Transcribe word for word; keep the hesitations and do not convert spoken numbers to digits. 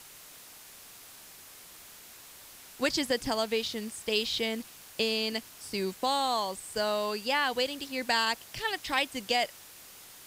which is a television station in Sioux Falls. So yeah, waiting to hear back. Kind of tried to get